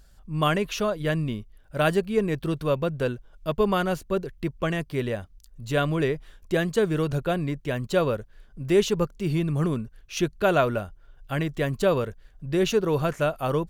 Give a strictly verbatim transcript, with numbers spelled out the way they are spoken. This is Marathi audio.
माणेकशॉ यांनी राजकीय नेतृत्वाबद्दल अपमानास्पद टिप्पण्या केल्या, ज्यामुळे त्यांच्या विरोधकांनी त्यांच्यावर देशभक्तीहीन म्हणून शिक्का लावला आणि त्यांच्यावर देशद्रोहाचा आरोप